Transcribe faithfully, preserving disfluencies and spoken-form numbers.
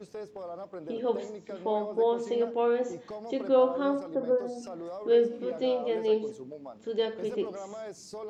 He hopes for more Singaporeans to grow comfortable with putting their names to their critics.